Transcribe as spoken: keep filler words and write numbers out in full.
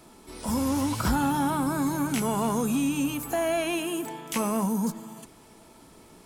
Oh, come, all ye faithful,